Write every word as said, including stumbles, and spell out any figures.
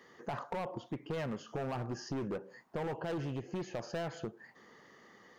copos pequenos com largicida. Então, locais de difícil acesso,